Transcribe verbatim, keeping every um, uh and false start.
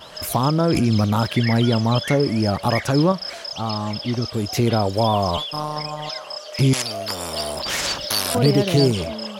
whānau i manaaki mai a mātou i a Arataua, um, i roto i tērā wā. Tēnā. Rere kē.